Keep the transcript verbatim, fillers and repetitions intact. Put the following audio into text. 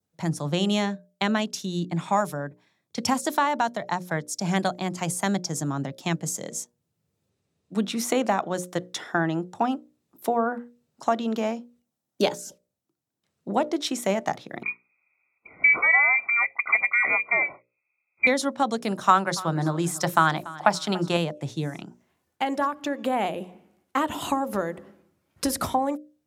Pennsylvania, M I T, and Harvard to testify about their efforts to handle anti-Semitism on their campuses. Would you say that was the turning point for Claudine Gay? Yes. What did she say at that hearing? Here's Republican Congresswoman Elise Stefanik questioning Gay at the hearing. And Doctor Gay, at Harvard, does calling